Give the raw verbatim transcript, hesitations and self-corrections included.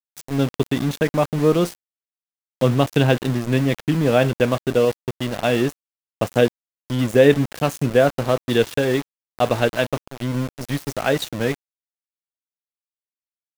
einen Proteinshake machen würdest und machst den halt in diesen Ninja Creamy rein und der macht dir daraus Protein-Eis, was halt dieselben krassen Werte hat wie der Shake, aber halt einfach wie ein süßes Eis schmeckt.